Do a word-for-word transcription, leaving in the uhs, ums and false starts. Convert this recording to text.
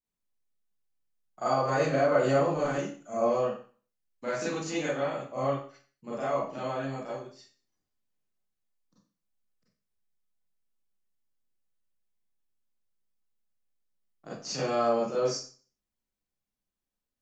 हाँ भाई, मैं बढ़िया हूँ भाई। और वैसे कुछ नहीं कर रहा। और बताओ, अपने बारे में बताओ कुछ। अच्छा, मतलब